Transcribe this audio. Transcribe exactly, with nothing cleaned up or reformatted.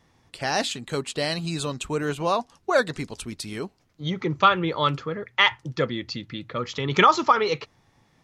Cash and Coach Dan, he's on Twitter as well. Where can people tweet to you? You can find me on Twitter at W T P Coach Dan. You can also find me at